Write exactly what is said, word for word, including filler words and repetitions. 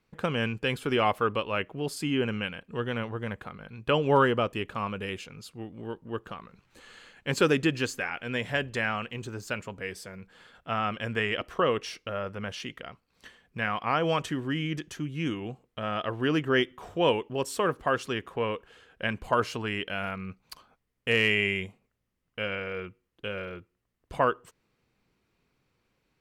come in. Thanks for the offer, but like, we'll see you in a minute. We're gonna we're gonna come in. Don't worry about the accommodations. We're we're, we're coming. And so they did just that, and they head down into the Central Basin, um, and they approach uh, the Mexica. Now, I want to read to you uh, a really great quote. Well, it's sort of partially a quote and partially um, a, a, a part